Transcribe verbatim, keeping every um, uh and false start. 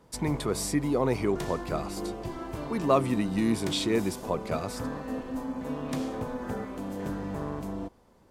Listening to a City on a Hill podcast. We'd love you to use and share this podcast.